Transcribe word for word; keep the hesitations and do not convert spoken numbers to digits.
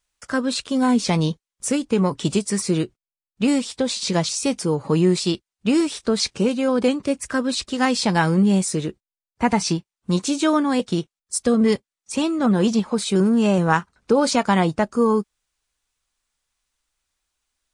株式会社についても記述する。劉仁氏が施設を保有し、劉仁京陵電鉄株式会社が運営する。ただし、日常の駅、勤む、線路の維持保守運営は同社から委託を受け